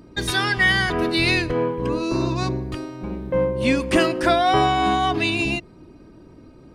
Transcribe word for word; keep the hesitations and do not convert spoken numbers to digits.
With you, ooh, you can call me.